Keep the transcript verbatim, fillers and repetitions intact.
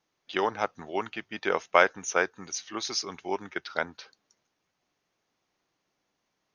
Die Region hatten Wohngebiete auf beiden Seiten des Flusses und wurden getrennt.